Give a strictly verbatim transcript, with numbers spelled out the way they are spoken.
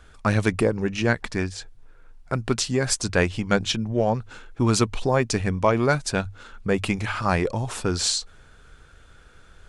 I have again rejected. And but yesterday he mentioned one who has applied to him by letter, making high offers.